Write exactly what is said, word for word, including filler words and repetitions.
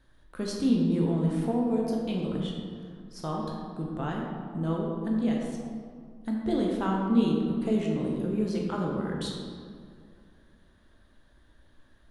Christine knew only four words of English: salt, goodbye, no, and yes, and Billy found need occasionally of using other words.